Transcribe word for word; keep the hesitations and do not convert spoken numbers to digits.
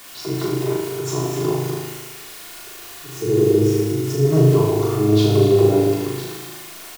していくみたいなやつなんですけど、それ、それないと花粉症の状態